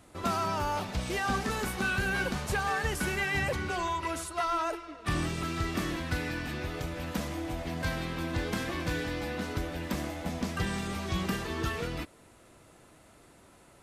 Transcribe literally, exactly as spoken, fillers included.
Yalnızlığın çaresini bulmuşlar.